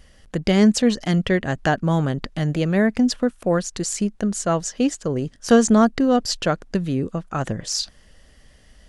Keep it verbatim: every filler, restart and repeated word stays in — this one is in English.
The dancers entered at that moment, and the Americans were forced to seat themselves hastily so as not to obstruct the view of others.